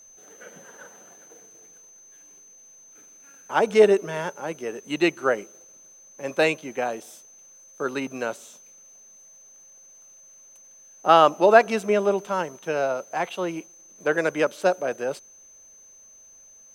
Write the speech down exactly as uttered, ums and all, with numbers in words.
I get it, Matt. I get it. You did great. And thank you guys for leading us. Um, well, that gives me a little time to actually, they're going to be upset by this.